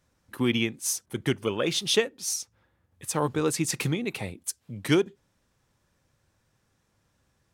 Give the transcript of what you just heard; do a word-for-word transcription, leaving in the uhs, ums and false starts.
Ingredients for good relationships, it's our ability to communicate. Good